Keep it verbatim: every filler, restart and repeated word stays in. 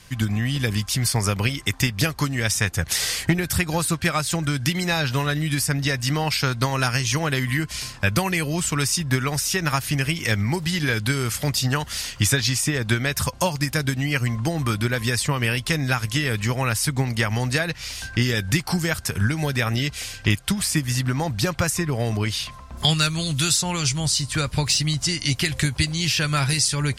De nuit, la victime sans abri était bien connue à Sète. Une très grosse opération de déminage dans la nuit de samedi à dimanche dans la région. Elle a eu lieu dans l'Hérault sur le site de l'ancienne raffinerie mobile de Frontignan. Il s'agissait de mettre hors d'état de nuire une bombe de l'aviation américaine larguée durant la Seconde Guerre mondiale et découverte le mois dernier. Et tout s'est visiblement bien passé, Laurent Aubry. En amont, deux cents logements situés à proximité et quelques péniches amarrées sur le